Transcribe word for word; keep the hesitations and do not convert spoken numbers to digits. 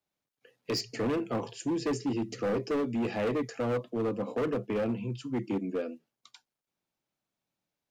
Es können auch zusätzliche Kräuter wie Heidekraut oder Wacholderbeeren hinzugegeben werden.